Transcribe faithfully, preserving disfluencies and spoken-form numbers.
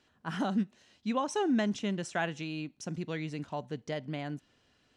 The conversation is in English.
Um, you also mentioned a strategy some people are using called the dead man's.